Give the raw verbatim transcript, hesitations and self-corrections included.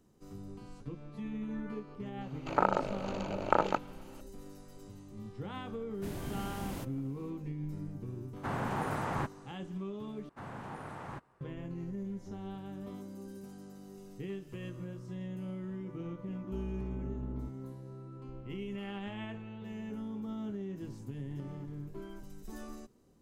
Spoke to the cabin driver side who knew both as motion man inside. His business in Aruba concluded. He now had a little money to spend.